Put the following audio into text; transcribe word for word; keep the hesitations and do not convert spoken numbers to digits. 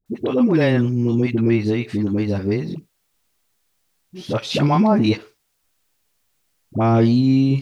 Toda mulher no meio do mês aí, fim do mês às vezes, só se chama Maria. Aí